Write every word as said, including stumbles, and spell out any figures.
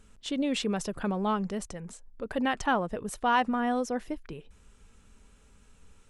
She knew she must have come a long distance, but could not tell if it was five miles or fifty.